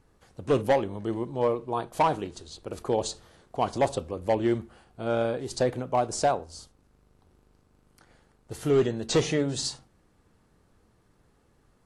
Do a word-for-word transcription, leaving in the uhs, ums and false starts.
The blood volume will be more like five litres, but of course quite a lot of blood volume uh, is taken up by the cells. The fluid in the tissues